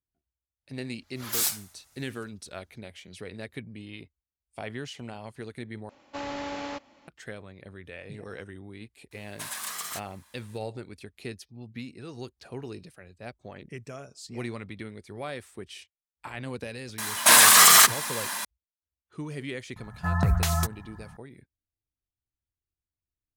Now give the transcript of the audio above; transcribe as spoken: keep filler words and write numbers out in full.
and then the inadvertent, inadvertent uh, connections, right? And that could be five years from now if you're looking to be more traveling every day yeah. or every week, and um, involvement with your kids will be, it'll look totally different at that point. It does. Yeah. What do you want to be doing with your wife? Which I know what that is. When you're but also like, who have you actually come in contact that's going to do that for you?